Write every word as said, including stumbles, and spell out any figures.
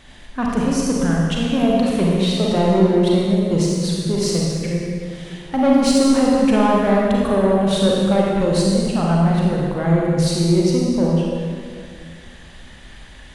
After his departure, he had to finish the daily routine of business with his secretary, and then he still had to drive round to call on a certain great personage on a matter of grave and serious import.